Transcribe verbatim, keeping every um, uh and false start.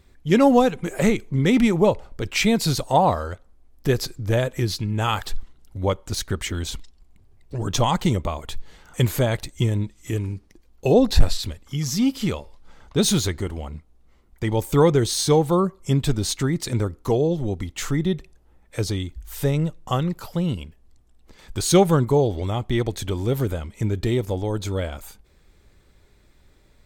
You know what? Hey, maybe it will, but chances are that that is not what the scriptures were talking about. In fact, in in Old Testament, Ezekiel, this is a good one. They will throw their silver into the streets, and their gold will be treated as a thing unclean. The silver and gold will not be able to deliver them in the day of the Lord's wrath.